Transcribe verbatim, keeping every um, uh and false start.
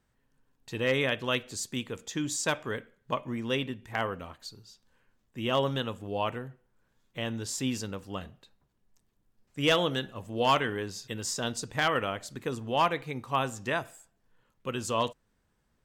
Today, I'd like to speak of two separate but related paradoxes, the element of water and the season of Lent. The element of water is, in a sense, a paradox because water can cause death, but is also